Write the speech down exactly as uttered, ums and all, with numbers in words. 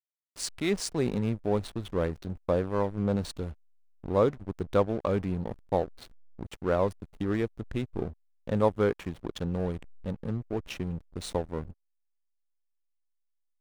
Scarcely any voice was raised in favour of a minister, loaded with the double odium of faults which roused the fury of the people, and of virtues which annoyed and importuned the sovereign.